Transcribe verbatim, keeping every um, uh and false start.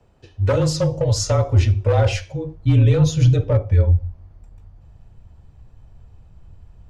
dançam com sacos de plástico e lenços de papel.